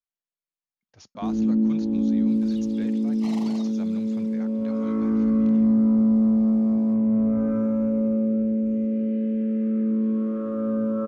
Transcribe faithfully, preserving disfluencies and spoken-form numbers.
Das Basler Kunstmuseum besitzt weltweit die größte Sammlung von Werken der Holbein-Familie.